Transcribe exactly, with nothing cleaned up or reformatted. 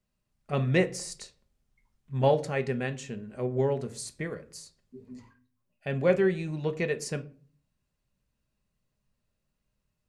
amidst multi-dimension, a world of spirits. Mm-hmm. And whether you look at it simply